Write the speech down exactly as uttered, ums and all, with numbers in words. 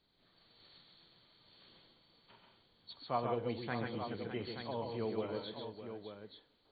Father God, we thank you for the gift of your word.